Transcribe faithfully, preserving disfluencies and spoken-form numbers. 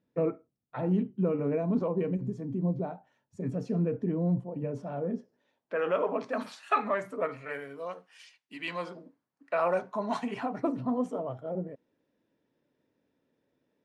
Pero ahí lo logramos, obviamente sentimos la sensación de triunfo, ya sabes, pero luego volteamos a nuestro alrededor y vimos, ahora, ¿cómo diablos vamos a bajar de